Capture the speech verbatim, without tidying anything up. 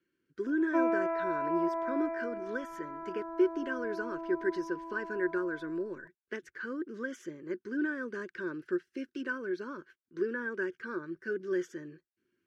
Blue Nile dot com and use promo code LISTEN to get fifty dollars off your purchase of five hundred dollars or more. That's code LISTEN at Blue Nile dot com for fifty dollars off. Blue Nile dot com, code LISTEN.